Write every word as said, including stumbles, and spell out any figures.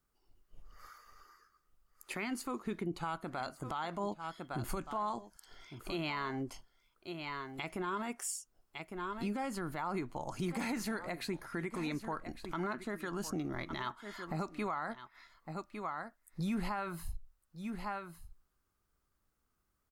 Trans folk who can talk about the Bible, talk about and football, and, football and and economics. Economics. You guys are valuable. You guys are actually critically important. Actually I'm not sure if you're listening right now. Sure listening I hope you are. Right I hope you are. You have. You have.